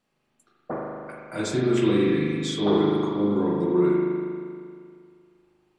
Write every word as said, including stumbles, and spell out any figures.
As he was leaving, he saw in the corner of the room